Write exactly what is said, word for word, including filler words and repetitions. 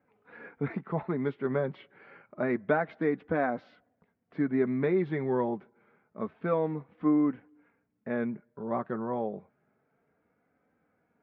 They call me Mister Mensch. A backstage pass to the amazing world of film, food, and rock and roll.